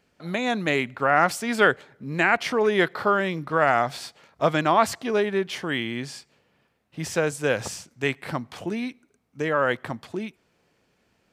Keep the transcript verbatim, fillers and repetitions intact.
man-made graphs. These are naturally occurring graphs of inosculated trees. He says this, they complete, they are a complete